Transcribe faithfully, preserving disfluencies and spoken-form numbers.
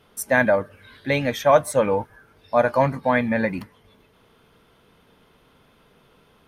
standout, playing a short solo or a counterpoint melody.